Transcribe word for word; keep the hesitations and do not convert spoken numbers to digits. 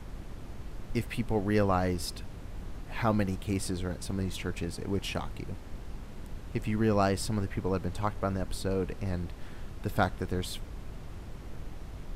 if people realized how many cases are at some of these churches, it would shock you. If you realize some of the people that have been talked about in the episode and the fact that there's